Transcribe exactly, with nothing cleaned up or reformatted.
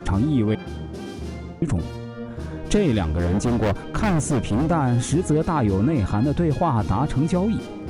常意味中。这两个人经过看似平淡实则大有内涵的对话达成交易，